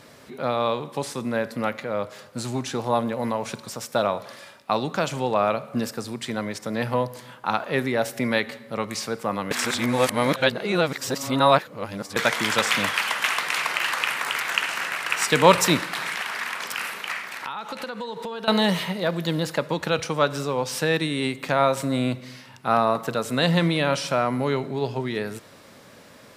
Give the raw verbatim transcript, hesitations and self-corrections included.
Posledné tu zvúčil hlavne on, o všetko sa staral. A Lukáš Volár dneska zvučí namiesto neho a Elias Timek robí svetla namiesto Žimle. Je taký úžasný. Ste borci. A ako teda bolo povedané, ja budem dneska pokračovať zo sérii kázni a teda z Nehemiáša. Mojou úlohou je